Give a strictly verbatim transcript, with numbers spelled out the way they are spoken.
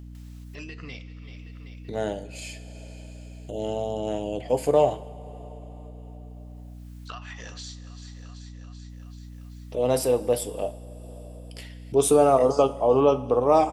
الاثنين. ماشي. آه الحفرة. صح. يس يس يس يس يس يس. طب انا اسألك بقى سؤال. بص بقى، انا هقول لك يس. هقول لك بالراحة